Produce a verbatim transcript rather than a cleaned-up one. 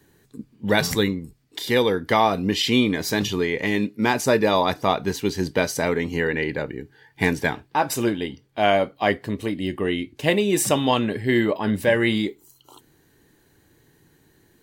wrestling killer, god, machine, essentially. And Matt Sydal, I thought this was his best outing here in A E W, hands down. Absolutely. Uh, I completely agree. Kenny is someone who I'm very...